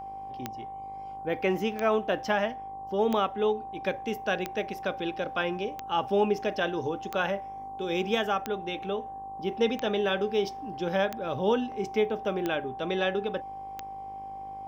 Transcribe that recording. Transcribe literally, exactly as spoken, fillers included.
कीजिए। वैकेंसी का काउंट अच्छा है। फॉर्म आप लोग इकतीस तारीख तक इसका फिल कर पाएंगे। आप फॉर्म इसका चालू हो चुका है। तो एरियाज़ आप लोग देख लो, जितने भी तमिलनाडु के जो है whole state of Tamil Nadu Tamil Nadu के